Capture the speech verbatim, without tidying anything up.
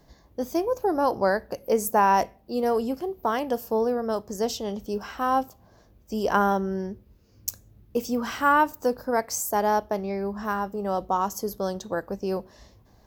The thing with remote work is that, you know, you can find a fully remote position, and if you have the um if you have the correct setup and you have, you know, a boss who's willing to work with you,